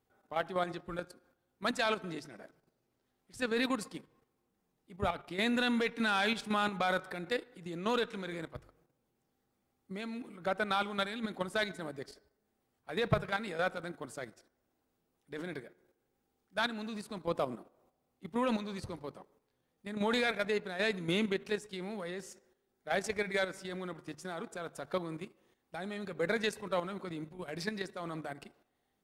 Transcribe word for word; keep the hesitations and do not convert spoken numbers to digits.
Party వాళ్ళని చెప్పి ఉండొచ్చు, మంచి ఆలోచన చేసినాడు ఆయన. It's a very good scheme. ఇప్పుడు ఆ కేంద్రం పెట్టిన ఆయుష్మాన్ భారత్ కంటే ఇది ఎన్నో రెట్లు మెరుగైన పథకం. మేము గత నాలుగున్నర ఏళ్ళు మేము కొనసాగించాం అధ్యక్ష. అదే పథకాన్ని యథాతథంగా కొనసాగించాం డెఫినెట్గా. దాన్ని ముందుకు తీసుకొని పోతా ఉన్నాం, ఇప్పుడు కూడా ముందుకు తీసుకొని పోతాం. నేను మోడీ గారికి అదే చెప్పిన, అయ్యా ఇది మేము పెట్టలే స్కీము, వైఎస్ రాజశేఖర రెడ్డి గారు సీఎం ఉన్నప్పుడు తెచ్చినారు, చాలా చక్కగా ఉంది, దాన్ని మేము ఇంకా బెటర్ చేసుకుంటా ఉన్నాం, ఇంకొద్ది ఇంప్రూవ్ అడిషన్ చేస్తూ ఉన్నాం దానికి.